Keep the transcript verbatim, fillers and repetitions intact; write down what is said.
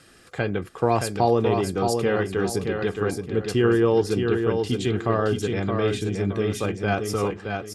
kind of cross-pollinating those characters into different materials and different teaching cards and animations and things like that. So